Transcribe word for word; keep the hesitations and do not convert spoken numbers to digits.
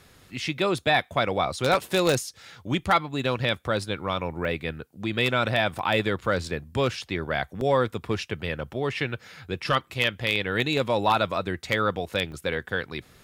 She goes back quite a while. So without Phyllis, we probably don't have President Ronald Reagan. We may not have either President Bush, the Iraq War, the push to ban abortion, the Trump campaign, or any of a lot of other terrible things that are currently